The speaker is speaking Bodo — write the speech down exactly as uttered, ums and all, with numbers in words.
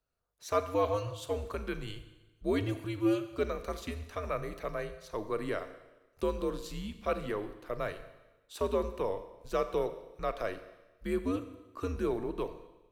सातवाहन समखोन्दोनि बयनिख्रुइबो गोनांथारसिन थांनानै थानाय सावगारिया दन्दर जि फारियाव थानाय सदन्त जातक, नाथाय बेबो खोन्दोआवल' दं।